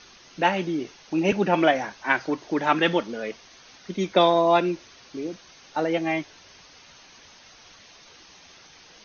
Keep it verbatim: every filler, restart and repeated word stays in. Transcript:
ได้ดิมึงให้กูทำอะไรอ่ะอ่ะกูกูทำได้หมดเลยพิธีกรหรืออะไรยังไง